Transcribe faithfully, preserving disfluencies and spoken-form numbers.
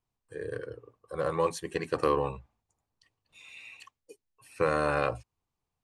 آه، انا أنا مهندس ميكانيكا طيران. ف